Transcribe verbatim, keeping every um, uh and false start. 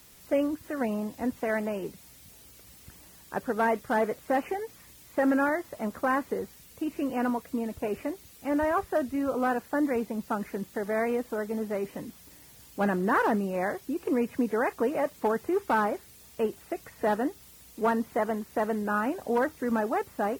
Sing, Serene, and Serenade. I provide private sessions, seminars, and classes teaching animal communication, and I also do a lot of fundraising functions for various organizations. When I'm not on the air, you can reach me directly at four two five, eight six seven, one seven seven nine or through my website,